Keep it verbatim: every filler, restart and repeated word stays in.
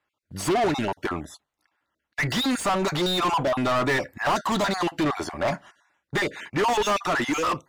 象に乗ってるんです。で、銀さんが銀色のバンダナで、ラクダに乗ってるんですよね。で、両側からゆっ